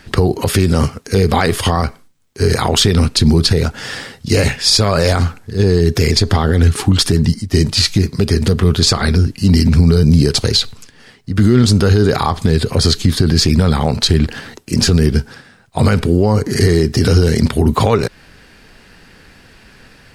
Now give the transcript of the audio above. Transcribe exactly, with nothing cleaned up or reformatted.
på og finder øh, vej fra øh, afsender til modtager, ja, så er øh, datapakkerne fuldstændig identiske med dem, der blev designet i nitten niogtres. I begyndelsen der hed det ARPANET, og så skiftede det senere navn til internettet. Og man bruger øh, det, der hedder en protokol,